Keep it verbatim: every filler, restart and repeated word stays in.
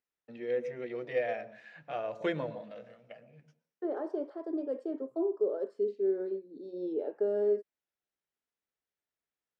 感觉这个有点，呃，灰蒙蒙的那种感觉。对，而且它的那个建筑风格其实也跟